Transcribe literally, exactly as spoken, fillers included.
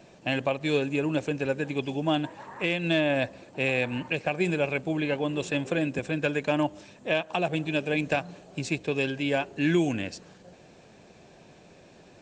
en el partido del día lunes frente al Atlético Tucumán en eh, eh, el Jardín de la República cuando se enfrente frente al Decano eh, a las veintiuna treinta, insisto, del día lunes.